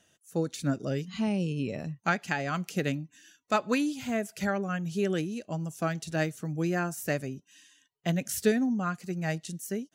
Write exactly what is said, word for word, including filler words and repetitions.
fortunately. Hey. Okay, I'm kidding. But we have Caroline Healy on the phone today from We Are Savvy, an external marketing agency